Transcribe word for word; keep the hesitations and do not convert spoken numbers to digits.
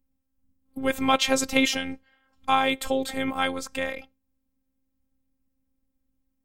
With much hesitation, I told him I was gay.